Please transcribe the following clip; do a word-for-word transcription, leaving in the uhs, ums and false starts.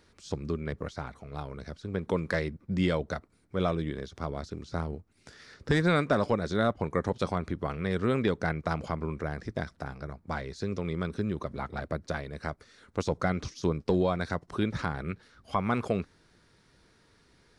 สมดุลในประสาทของเรานะครับซึ่งเป็นกลไกเดียวกับเวลาเราอยู่ในสภาวะซึมเศร้าทั้งนี้ทั้งนั้นแต่ละคนอาจจะได้รับผลกระทบจากความผิดหวังในเรื่องเดียวกันตามความรุนแรงที่แตกต่างกันออกไปซึ่งตรงนี้มันขึ้นอยู่กับหลากหลายปัจจัยนะครับประสบการณ์ส่วนตัวนะครับพื้นฐานความมั่นคง